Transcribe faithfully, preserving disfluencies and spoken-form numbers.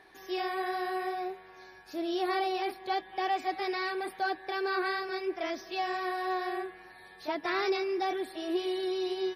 श्रीहरि अष्टोत्तर शतनाम स्तोत्र महामन्त्रस्य शतानन्द ऋषिः